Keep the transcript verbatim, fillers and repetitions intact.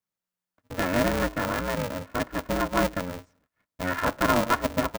ده غير إن كمان الفاكهة فيها فيتامينز، يعني حتى لو الواحد بياخد